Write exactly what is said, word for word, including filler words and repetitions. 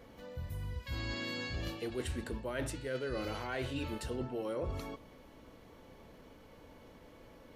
in which we combine together on a high heat until a boil.